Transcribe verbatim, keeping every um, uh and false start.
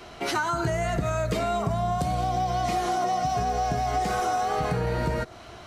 I'll never